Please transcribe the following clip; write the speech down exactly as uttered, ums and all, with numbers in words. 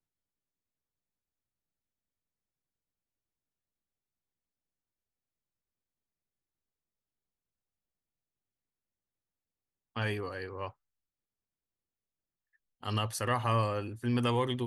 ايوه ايوه. انا بصراحة الفيلم ده برضه